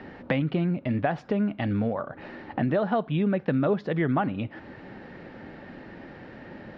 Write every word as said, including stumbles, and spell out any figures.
banking, investing, and more. And they'll help you make the most of your money